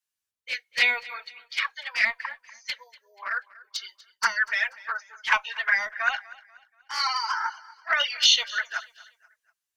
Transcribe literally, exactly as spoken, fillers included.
there's going to be Captain America Civil War, which is Iron Man versus Captain America. Ah, uh, throw your shivers up.